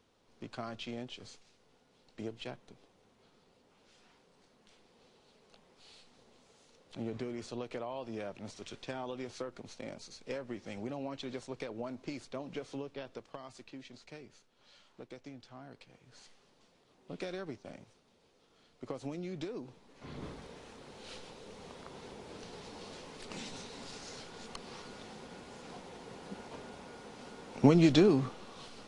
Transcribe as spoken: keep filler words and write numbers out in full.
Be conscientious. Be objective. And your duty is to look at all the evidence, the totality of circumstances, everything. We don't want you to just look at one piece. Don't just look at the prosecution's case. Look at the entire case. Look at everything. Because when you do, when you do,